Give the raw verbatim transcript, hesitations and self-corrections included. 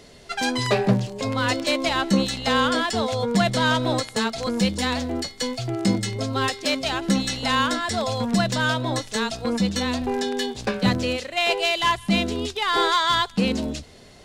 Machete afilado, pues vamos a cosechar. Machete afilado, pues vamos a cosechar. Ya te regué la semilla que nunca